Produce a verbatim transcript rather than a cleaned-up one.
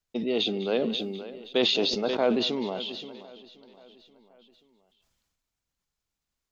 yedi yaşındayım. beş yaşında kardeşim var.